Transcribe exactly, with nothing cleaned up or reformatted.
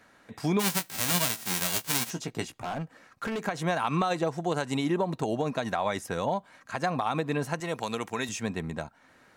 분홍색 배너가 있습니다. 오프닝 추측 게시판. 클릭하시면 안마의자 후보 사진이 일 번부터 오 번까지 나와 있어요. 가장 마음에 드는 사진의 번호를 보내주시면 됩니다.